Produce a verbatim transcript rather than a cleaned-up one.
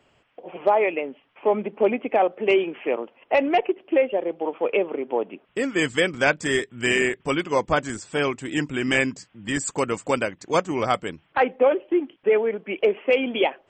of violence from the political playing field and make it pleasurable for everybody. In the event that uh, the political parties fail to implement this code of conduct, what will happen? I don't think there will be a failure